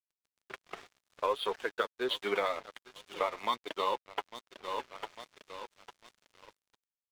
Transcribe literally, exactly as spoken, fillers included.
I also picked up this dude uh, about a month ago. A month ago. A month ago.